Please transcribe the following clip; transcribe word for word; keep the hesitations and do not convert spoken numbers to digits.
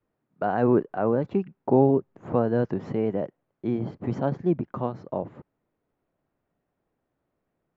but I would I would actually go further to say that it is precisely because of